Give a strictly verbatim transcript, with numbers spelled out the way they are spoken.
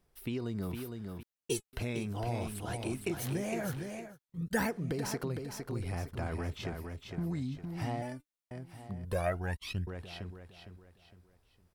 feeling of, feeling of it paying it off, paying like it, it's, like there. it's there. That basically, that basically we have direction. direction. We have direction. direction.